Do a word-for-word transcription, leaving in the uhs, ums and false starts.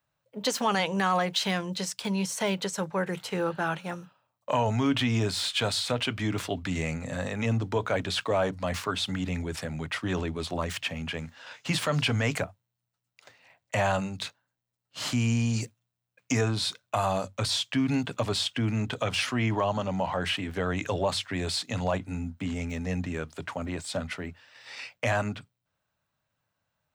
just want to acknowledge him. Just can you say just a word or two about him? Oh, Mooji is just such a beautiful being. And in the book, I describe my first meeting with him, which really was life-changing. He's from Jamaica. And he is uh, a student of a student of Sri Ramana Maharshi, a very illustrious, enlightened being in India of the twentieth century. And